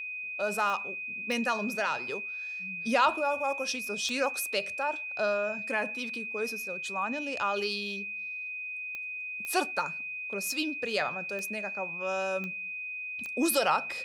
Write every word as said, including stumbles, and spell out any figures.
za mentalnom zdravlju. Mm-hmm. Jako, jako, jako šisto, širok spektar uh, kreativki koji su se učlanili, ali crta kroz svim prijavama, to jest nekakav uh, uzorak